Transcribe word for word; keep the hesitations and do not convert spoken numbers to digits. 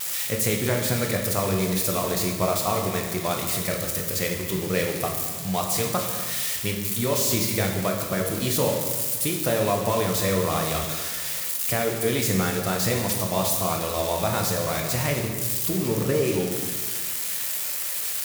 Että se ei pysähdy sen takia, että Sauli Niinistöllä olisi paras argumentti, vaan yksinkertaisesti, että se ei niin tunnu reilulta matsilta. Niin jos siis ikään kuin vaikkapa joku iso viitta, jolla on paljon seuraajia, käy ölisemään jotain semmoista vastaan, jolla on vaan vähän seuraajia, niin sehän ei tunnu reilu